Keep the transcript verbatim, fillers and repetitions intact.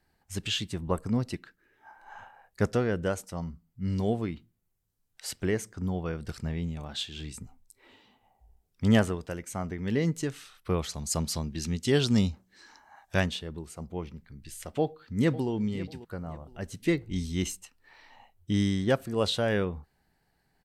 запишите в блокнотик, которое даст вам новый всплеск, новое вдохновение в вашей жизни. Меня зовут Александр Милентьев, в прошлом Самсон Безмятежный. Раньше я был сапожником без сапог, не было у меня YouTube-канала, а теперь и есть. И я приглашаю